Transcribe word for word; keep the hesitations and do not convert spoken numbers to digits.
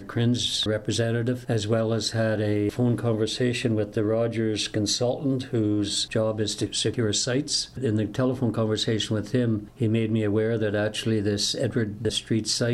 Cringe representative, as well as had a phone conversation with the Rogers consultant whose job is to secure sites. In the telephone conversation with him, he made me aware that actually this Edward Street site